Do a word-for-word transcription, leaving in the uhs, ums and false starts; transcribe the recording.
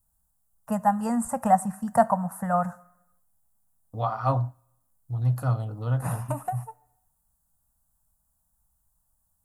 que también se clasifica como flor. Wow, única verdura que no.